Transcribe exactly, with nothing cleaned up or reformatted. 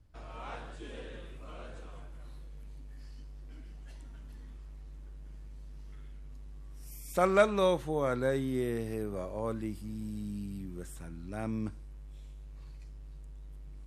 صلی الله علیه و آله و سلم.